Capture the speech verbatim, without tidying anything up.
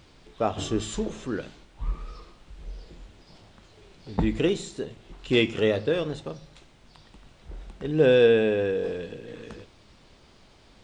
par ce souffle du Christ qui est créateur, n'est-ce pas? Le,